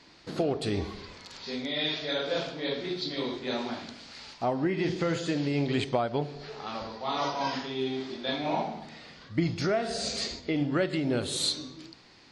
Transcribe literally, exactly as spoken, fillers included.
forty. I'll read it first in the English Bible. Be dressed in readiness.